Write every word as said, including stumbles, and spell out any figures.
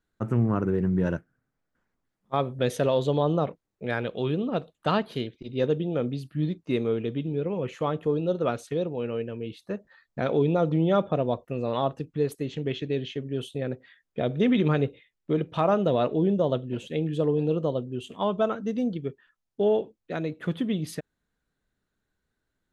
Hayatım vardı benim bir ara. Abi mesela o zamanlar yani oyunlar daha keyifliydi ya da bilmiyorum biz büyüdük diye mi öyle bilmiyorum ama şu anki oyunları da ben severim oyun oynamayı işte. Yani oyunlar dünya para baktığın zaman artık PlayStation beşe de erişebiliyorsun yani. Ya ne bileyim hani böyle paran da var, oyun da alabiliyorsun, en güzel oyunları da alabiliyorsun ama ben dediğin gibi o yani kötü bilgisayar